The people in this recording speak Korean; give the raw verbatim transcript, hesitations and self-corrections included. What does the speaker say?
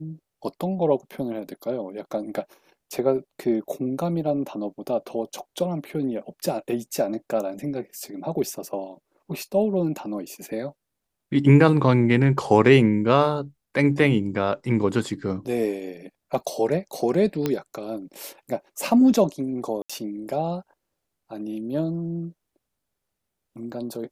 음, 어떤 거라고 표현을 해야 될까요? 약간, 그러니까 제가 그 공감이라는 단어보다 더 적절한 표현이 없지, 않- 있지 않을까라는 생각이 지금 하고 있어서 혹시 떠오르는 단어 있으세요? 이 인간관계는 거래인가 땡땡인가인 거죠, 지금. 네. 아, 거래? 거래도 약간, 그러니까 사무적인 것인가? 아니면 인간적,